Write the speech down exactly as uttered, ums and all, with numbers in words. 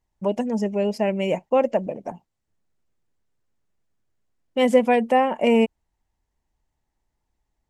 Botas no se puede usar medias cortas, ¿verdad? Me hace falta, eh,